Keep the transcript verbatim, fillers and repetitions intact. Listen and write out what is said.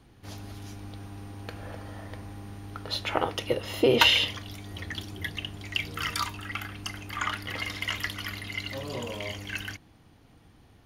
Just try not to get a fish.